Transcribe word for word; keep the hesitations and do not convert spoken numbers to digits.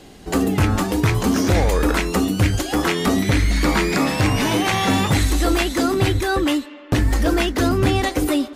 Gumi, gumi, gumi, gumi, gumi,